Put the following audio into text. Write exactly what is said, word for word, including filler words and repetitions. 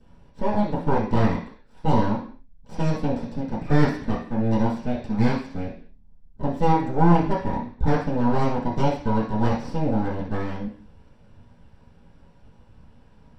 Shortly before dark, Phil, chancing to take a crosscut from Middle Street to Wall Street, observed Roy Hooker parking along with a baseball at the white shingle on the barn.